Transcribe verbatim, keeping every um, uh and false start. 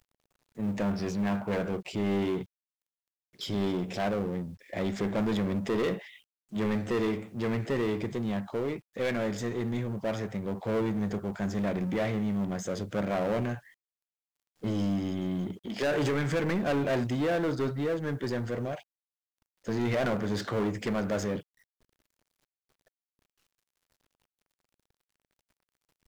Entonces me acuerdo que, que, claro, ahí fue cuando yo me enteré. Yo me enteré, yo me enteré que tenía COVID. Eh, bueno, él, se- él me dijo, parce, tengo COVID, me tocó cancelar el viaje, mi mamá está súper rabona. Y, y claro, y yo me enfermé, al, al día, a los dos días me empecé a enfermar. Entonces dije, ah, no, pues es COVID, ¿qué más va a ser?